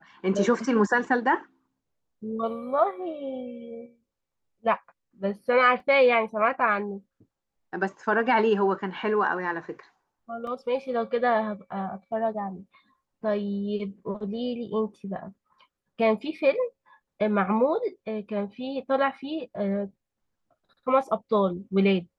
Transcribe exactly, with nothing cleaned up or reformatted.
انتي شفتي المسلسل ده؟ والله لا، بس انا عارفاه يعني، سمعت عنه. بس اتفرجي عليه، هو كان حلو قوي على فكرة. خلاص ماشي، لو كده هبقى اتفرج عليه. طيب قوليلي انتي بقى، كان في فيلم معمول، كان فيه طالع فيه خمس ابطال ولاد،